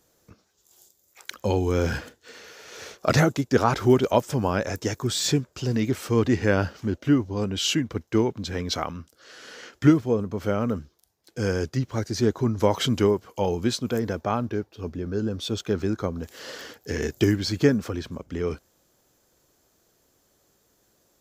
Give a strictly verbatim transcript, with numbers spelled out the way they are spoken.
Og, øh, og der gik det ret hurtigt op for mig, at jeg kunne simpelthen ikke få det her med Bløverbrødrenes syn på dåben til at hænge sammen. Bløverbrødrene på Færøerne, øh, de praktiserer kun voksendåb, og hvis nu der er en, der er barndøbt og bliver medlem, så skal vedkommende øh, døbes igen for ligesom at blive